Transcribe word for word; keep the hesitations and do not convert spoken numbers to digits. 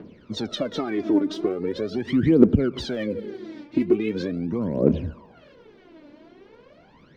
It's a t- tiny thought experiment. He says, if you hear the Pope saying he believes in God,